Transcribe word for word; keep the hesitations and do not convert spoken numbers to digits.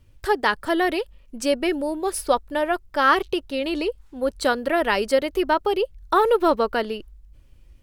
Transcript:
ପାଠ ଦାଖଲରେ ଯେବେ ମୁଁ ମୋ ସ୍ୱପ୍ନର କାର୍‌ଟି କିଣିଲି, ମୁଁ ଚନ୍ଦ୍ରରାଇଜରେ ଥିବା ପରି ଅନୁଭବ କଲି।